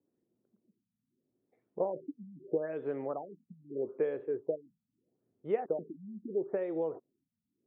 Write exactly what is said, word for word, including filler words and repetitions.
Well, says, and what I see with this is that yes, it's easy to say, well,